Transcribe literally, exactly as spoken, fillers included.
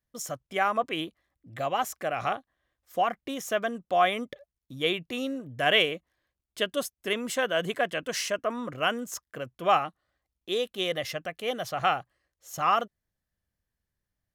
सत्यामपि गवास्करः फोर्टिसेवेन् point eighteen दरे चतुस्त्रिंशदधिकचतुश्शतं runs कृत्वा एकेन शतकेन सह सार्धैक